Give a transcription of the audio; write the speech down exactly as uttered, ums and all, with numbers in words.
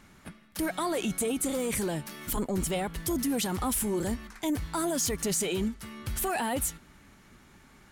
Door alle I T te regelen, van ontwerp tot duurzaam afvoeren en alles ertussenin. Vooruit!